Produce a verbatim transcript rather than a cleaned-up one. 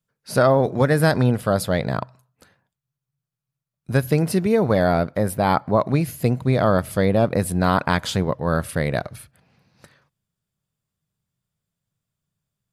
So what does that mean for us right now? The thing to be aware of is that what we think we are afraid of is not actually what we're afraid of.